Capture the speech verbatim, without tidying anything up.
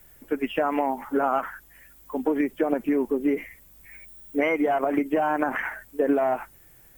diciamo la composizione più così media, valligiana della,